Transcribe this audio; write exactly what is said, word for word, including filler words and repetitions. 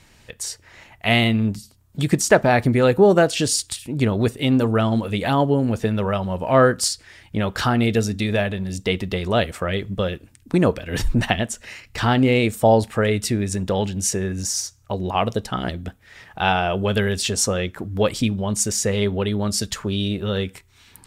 And you could step back and be like, well, that's just, you know, within the realm of the album, within the realm of arts. You know, Kanye doesn't do that in his day-to-day life, right? But we know better than that. Kanye falls prey to his indulgences a lot of the time, uh, whether it's just like what he wants to say, what he wants to tweet. Like,